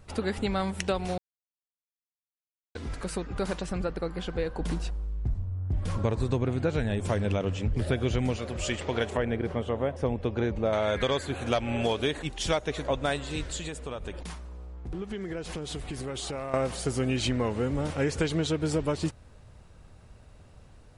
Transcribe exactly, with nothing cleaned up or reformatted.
których nie mam w domu, tylko są trochę czasem za drogie, żeby je kupić. Bardzo dobre wydarzenia i fajne dla rodzin. Do tego, że można tu przyjść, pograć fajne gry planszowe. Są to gry dla dorosłych i dla młodych. I trzylatek się odnajdzie i trzydziestolatek. Lubimy grać w planszówki, zwłaszcza w sezonie zimowym, a jesteśmy, żeby zobaczyć